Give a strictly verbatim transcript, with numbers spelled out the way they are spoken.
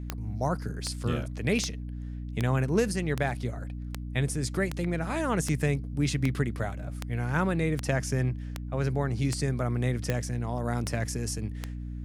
markers for yeah. the nation, you know, and it lives in your backyard. And it's this great thing that I honestly think we should be pretty proud of. You know, I'm a native Texan. I wasn't born in Houston, but I'm a native Texan all around Texas. And